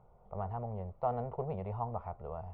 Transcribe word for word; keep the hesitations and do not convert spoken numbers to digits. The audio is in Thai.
ประมาณห้าโมงเย็นตอนนั้นคุณผู้หญิงอยู่ที่ห้องป่ะครับหรือว่า